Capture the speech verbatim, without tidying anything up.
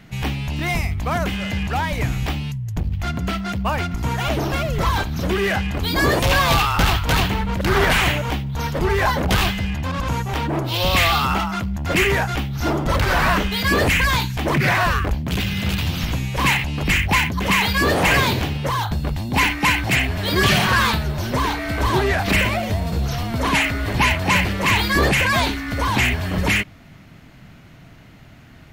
Finn versus Ryan. Fight. Julia. Julia. Julia. Julia.